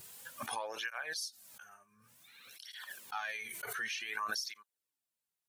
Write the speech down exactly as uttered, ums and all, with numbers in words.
apologize. Um, I appreciate honesty